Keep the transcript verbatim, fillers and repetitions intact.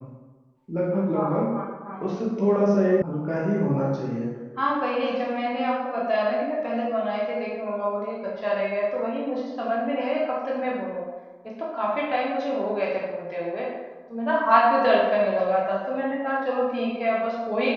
लगभग हाँ, लगभग हाँ, हाँ। उससे थोड़ा-सा एक हल्का ही होना चाहिए। हाँ वही, जब मैंने आपको बताया ना कि मैं पहले बनाई थी, देखी मम्मा बोली ये कच्चा रह गया, तो वही मुझे समझ में नहीं आया ये कब तक मैं भूनूं। ये तो काफी टाइम मुझे हो गए थे भूनते हुए, तो मेरा हाथ भी दर्द करने लगा था, तो मैंने कहा चलो ठीक है, बस हो ही